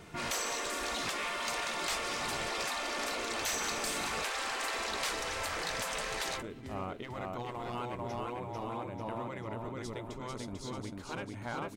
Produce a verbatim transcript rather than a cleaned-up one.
Uh, it would have gone on and on and on, and everybody would have been listening to us, and so we cut it in half.